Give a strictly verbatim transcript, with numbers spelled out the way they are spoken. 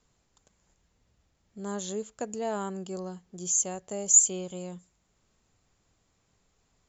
наживка для ангела десятая серия